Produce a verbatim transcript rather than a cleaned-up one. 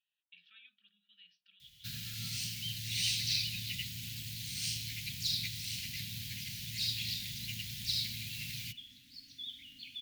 El fallo produjo destrozos.